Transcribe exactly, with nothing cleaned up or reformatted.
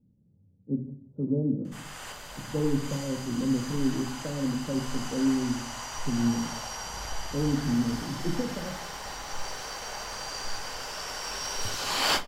It's surrender. It's daily solitude. Number three is found in the place of daily community. Daily community. It's just that